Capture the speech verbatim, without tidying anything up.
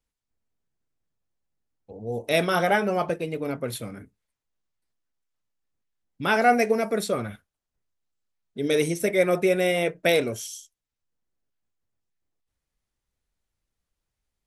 Oh, ¿es más grande o más pequeño que una persona? Más grande que una persona. Y me dijiste que no tiene pelos.